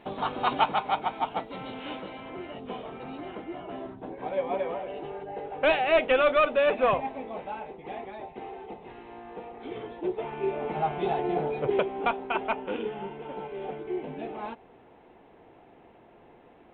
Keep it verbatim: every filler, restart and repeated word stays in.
Vale, vale, vale. ¡Eh, eh! ¡Que no corte eso! A la fila, chicos.